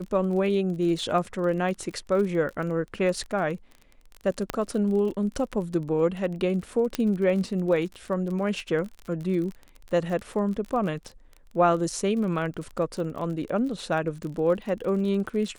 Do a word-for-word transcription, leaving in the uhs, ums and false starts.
upon weighing these after a night's exposure under a clear sky, that the cotton wool on top of the board had gained fourteen grains in weight from the moisture, or dew, that had formed upon it, while the same amount of cotton on the underside of the board had only increased